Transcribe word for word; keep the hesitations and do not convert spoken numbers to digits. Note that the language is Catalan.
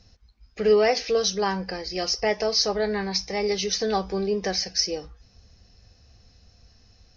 Produeix flors blanques i els pètals s'obren en estrella just en el punt d'intersecció.